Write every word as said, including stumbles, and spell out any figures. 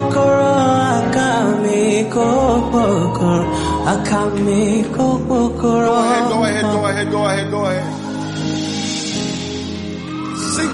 Koro akami kopokoro, akami kopokoro. Go ahead, go ahead, go ahead, go ahead, go ahead.